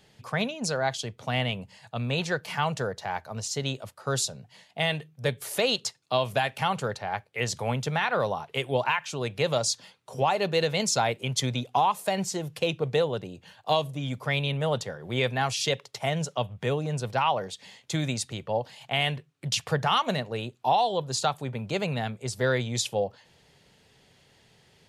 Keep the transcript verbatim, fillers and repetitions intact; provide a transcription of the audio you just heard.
Ukrainians are actually planning a major counterattack on the city of Kherson. And the fate of that counterattack is going to matter a lot. It will actually give us quite a bit of insight into the offensive capability of the Ukrainian military. We have now shipped tens of billions of dollars to these people, and predominantly all of the stuff we've been giving them is very useful.